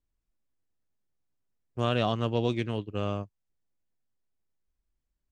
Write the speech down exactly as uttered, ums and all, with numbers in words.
Var ya ana baba günü olur ha.